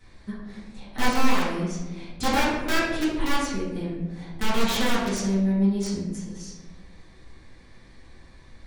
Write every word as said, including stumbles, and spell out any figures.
As always, do not quite keep pace with them, they will share the same reminiscences.